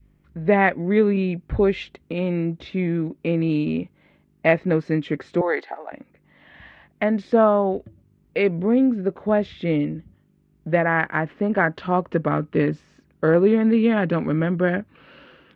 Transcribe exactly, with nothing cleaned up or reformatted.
that really pushed into any ethnocentric storytelling. And so it brings the question that I, I think I talked about this earlier in the year. I don't remember.